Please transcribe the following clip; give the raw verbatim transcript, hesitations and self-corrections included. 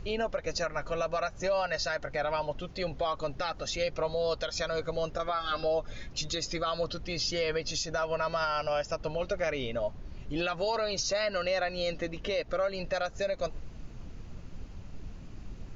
perché c'era una collaborazione, sai, perché eravamo tutti un po' a contatto, sia i promoter sia noi che montavamo, ci gestivamo tutti insieme, ci si dava una mano, è stato molto carino. Il lavoro in sé non era niente di che, però l'interazione con